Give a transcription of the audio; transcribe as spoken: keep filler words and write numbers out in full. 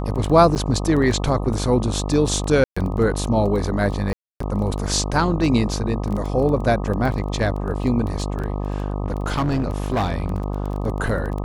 It was while this mysterious talk with the soldiers still stirred in Bert Smallways' imagination that the most astounding incident in the whole of that dramatic chapter of human history, the coming of flying, occurred.